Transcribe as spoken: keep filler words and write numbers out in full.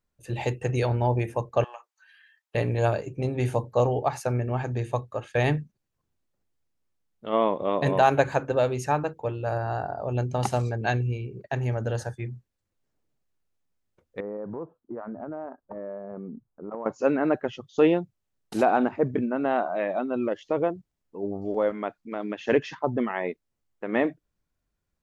في الحتة دي، أو إن هو بيفكر لك. لأن لو اتنين بيفكروا أحسن من واحد بيفكر، فاهم؟ اه اه أنت اه. عندك حد بقى بيساعدك، ولا ولا أنت مثلا من أنهي أنهي مدرسة فيهم؟ آه، بص يعني انا آم، لو هتسالني انا كشخصيا، لا انا احب ان انا آه، انا اللي اشتغل وما ما ما اشاركش حد معايا. تمام.